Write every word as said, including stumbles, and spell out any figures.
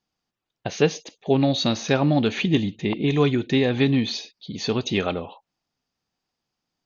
Aceste prononce un serment de fidélité et loyauté à Vénus, qui se retire alors.